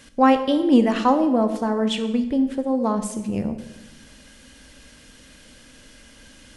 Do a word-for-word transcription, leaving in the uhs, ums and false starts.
Why, Amy, the Halliwell flowers are weeping for the loss of you.